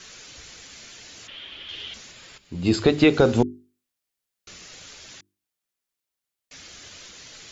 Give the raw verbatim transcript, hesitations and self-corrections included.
дискотека двух